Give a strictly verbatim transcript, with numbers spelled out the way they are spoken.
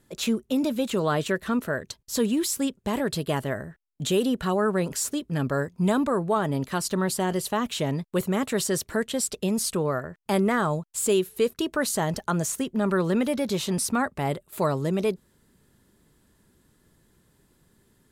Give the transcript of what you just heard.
to individualize your comfort so you sleep better together. J D Power ranks Sleep Number number one in customer satisfaction with mattresses purchased in-store. And now, save fifty percent on the Sleep Number Limited Edition Smart Bed for a limited